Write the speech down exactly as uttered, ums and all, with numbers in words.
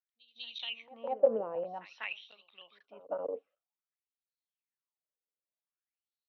Ni ddaeth neb ymlaen am saith o'r gloch dydd Mawrth.